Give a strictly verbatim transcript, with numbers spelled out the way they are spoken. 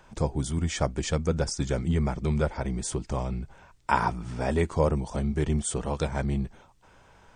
تا حضور شب به شب و دست جمعی مردم در حریم سلطان، اول کار میخوایم بریم سراغ همین